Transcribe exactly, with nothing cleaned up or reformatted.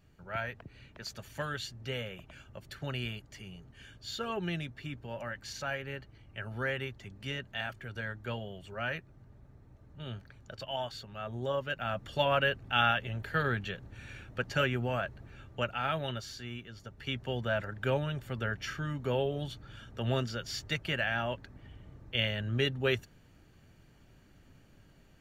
right? It's the first day of twenty eighteen. So many people are excited and ready to get after their goals, right? Hmm, that's awesome. I love it. I applaud it. I encourage it. But tell you what, what I want to see is the people that are going for their true goals, the ones that stick it out, and midway